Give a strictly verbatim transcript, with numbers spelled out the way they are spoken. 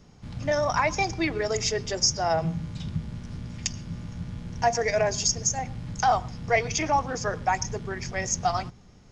You know, I think we really should just, um... I forget what I was just gonna say. Oh, right, we should all revert back to the British way of spelling.